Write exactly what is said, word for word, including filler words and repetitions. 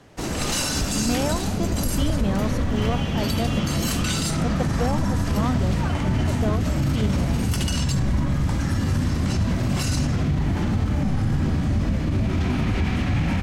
Males and females look identical, but the bill is longest in adult females.